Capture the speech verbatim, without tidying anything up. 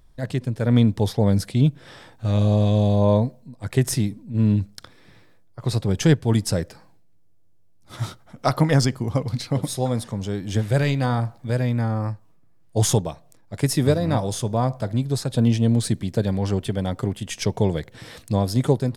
aký je ten termín po slovensky. Uh, a keď si, um, ako sa to vie, čo je policajt? V akom jazyku? Alebo čo? V slovenskom, že, že verejná, verejná osoba. A keď si verejná osoba, tak nikto sa ťa nič nemusí pýtať a môže o tebe nakrútiť čokoľvek. No a vznikol tento